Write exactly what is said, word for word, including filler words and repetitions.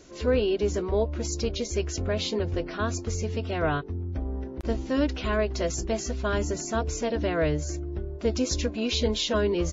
three It is a more prestigious expression of the car-specific error. The third character specifies a subset of errors. The distribution shown is